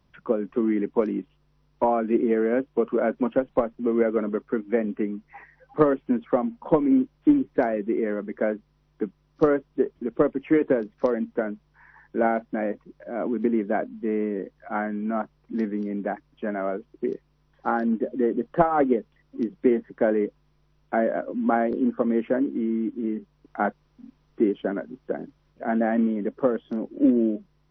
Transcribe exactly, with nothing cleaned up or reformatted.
difficult to really police all the areas, but as much as possible, we are going to be preventing persons from coming inside the area, because the, pers the, the perpetrators, for instance, last night, uh, we believe that they are not living in that general space. And the, the target is basically, I, uh, my information is, is at station at this time. And I mean the person who